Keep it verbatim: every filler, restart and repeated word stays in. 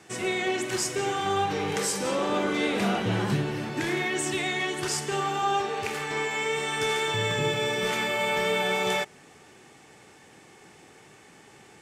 Here's the story, story of life. This is the story.